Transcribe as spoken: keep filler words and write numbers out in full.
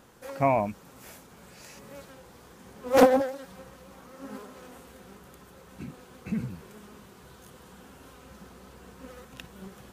calm.